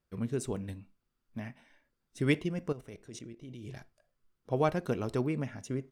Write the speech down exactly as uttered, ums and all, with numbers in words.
เดี๋ยวมันคือส่วนหนึ่งนะชีวิตที่ไม่เพอร์เฟกต์คือชีวิตที่ดีแหละเพราะว่าถ้าเกิดเราจะวิ่งไปหาชีวิต